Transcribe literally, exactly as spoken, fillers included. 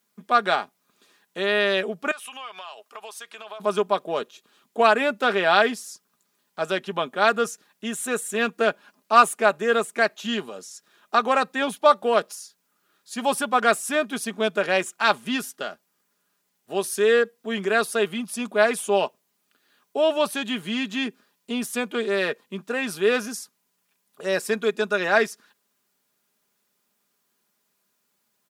pagar. É, o preço normal, para você que não vai fazer o pacote, quarenta reais as arquibancadas e sessenta as cadeiras cativas. Agora tem os pacotes. Se você pagar cento e cinquenta reais à vista, você, o ingresso sai vinte e cinco reais só. Ou você divide em, cento, é, em três vezes, é, cento e oitenta reais,